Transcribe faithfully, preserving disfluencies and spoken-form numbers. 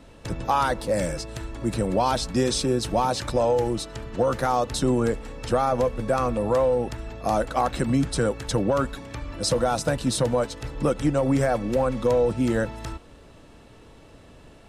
The podcast. We can wash dishes, wash clothes, work out to it, drive up and down the road, uh, our commute to, to work. And so, guys, thank you so much. Look, you know, we have one goal here.